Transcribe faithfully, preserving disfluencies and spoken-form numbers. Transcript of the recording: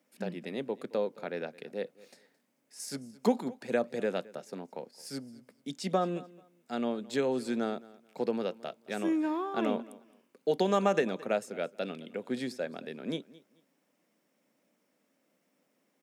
ふたりでね、僕と彼だけで、すっごくペラペラだった。その子す一番あの上手な子供だった。あのあの大人までのクラスがあったのに、ろくじゅっさいまでのに